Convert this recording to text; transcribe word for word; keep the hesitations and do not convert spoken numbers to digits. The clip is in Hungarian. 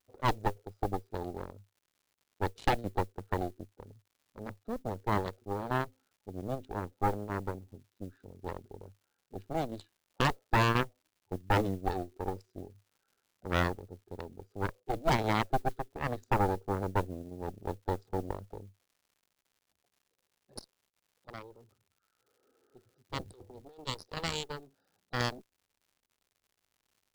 kezdett a szöveteivel, vagy segítette felépíteni. Annak tudni kellett volna, hogy nincs olyan formában, hogy kiusson az erdőre. És mégis hagyta, hogy behívja őt a rosszul a válogatott keretbe. Szóval egy ilyen játékot akkor nem is szabadott volna behívni, vagy, vagy persze, hogy látom. Ezt aláírom. Nem tudok még mondani, ezt aláírom.